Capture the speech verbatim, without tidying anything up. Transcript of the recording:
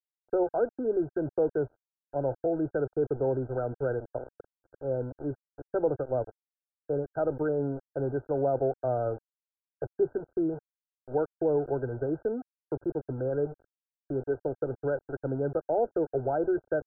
So our team has been focused on a whole new set of capabilities around threat intelligence, and we've several different levels. And it's how to bring an additional level of efficiency, workflow organization for people to manage the additional set of threats that are coming in, but also a wider set